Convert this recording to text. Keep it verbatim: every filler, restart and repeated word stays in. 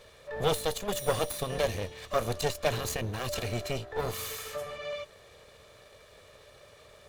वो सचमुच बहुत सुंदर है और वो जिस तरह से नाच रही थी, उफ।